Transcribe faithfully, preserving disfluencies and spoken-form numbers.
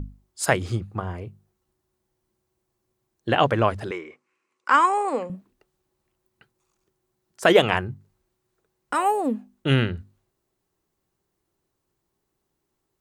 ใส่หีบไม้และเอาไปลอยทะเลเอ้าซะอย่างนั้นเอ้าอืม